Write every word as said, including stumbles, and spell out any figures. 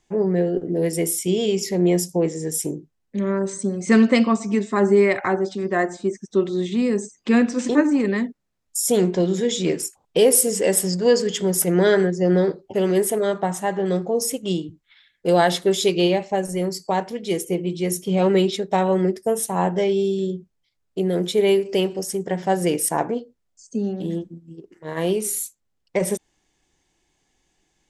o meu, meu exercício, as minhas coisas assim. Ah, sim. Você não tem conseguido fazer as atividades físicas todos os dias? Que antes você E, fazia, né? sim, todos os dias. Esses, essas duas últimas semanas, eu não, pelo menos semana passada, eu não consegui. Eu acho que eu cheguei a fazer uns quatro dias. Teve dias que realmente eu estava muito cansada e, e não tirei o tempo assim para fazer, sabe? Sim. E, mas